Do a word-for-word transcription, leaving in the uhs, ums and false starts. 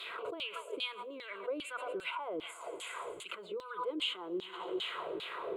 Please stand near and raise up your heads, because your redemption